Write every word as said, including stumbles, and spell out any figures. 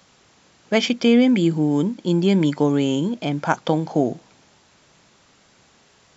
Vegetarian Bee Hoon Indian Mee Goreng and Pak Thong Ko